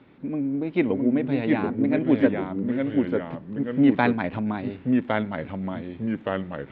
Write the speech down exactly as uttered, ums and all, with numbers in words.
มึงไม่คิดว่ากูไม่พยายามไม่งั้นกูจะไม่งั้นกูจะมีแฟนใหม่ทำไมมีแฟนใหม่ทำไมมีแฟนใหม่